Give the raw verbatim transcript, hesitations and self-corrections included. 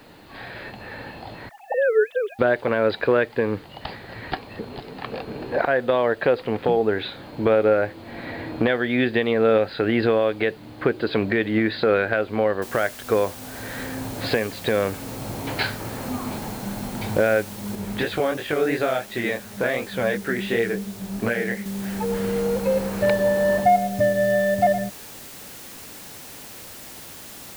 Back when I was collecting high dollar custom folders, but uh, never used any of those, so these will all get put to some good use, so it has more of a practical sense to them. Uh, just wanted to show these off to you. Thanks, I appreciate it. Later.